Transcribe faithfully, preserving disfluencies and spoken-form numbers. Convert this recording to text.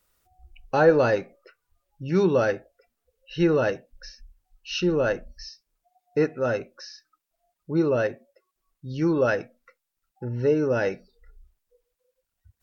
I like, you like, he likes, she likes, it likes, we like, you like, they like.